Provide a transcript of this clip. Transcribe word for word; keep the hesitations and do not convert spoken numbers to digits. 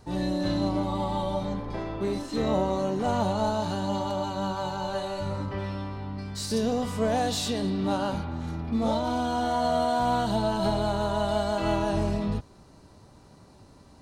Fill on with your light, still fresh in my mind.